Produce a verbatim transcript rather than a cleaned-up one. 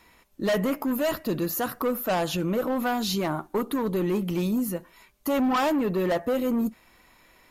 La découverte de sarcophages mérovingiens autour de l'église témoigne de la pérennité